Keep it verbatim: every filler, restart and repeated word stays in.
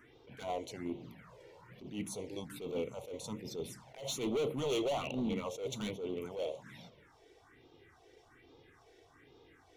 down to the beeps and bloops of the F M synthesis actually work really well, you know, so it translated really well.